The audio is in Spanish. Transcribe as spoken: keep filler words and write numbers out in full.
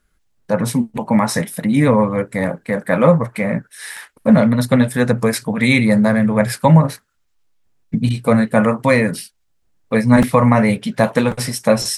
Tal vez un poco más el frío que, que el calor, porque, bueno, al menos con el frío te puedes cubrir y andar en lugares cómodos. Y con el calor, pues, pues no hay forma de quitártelo si estás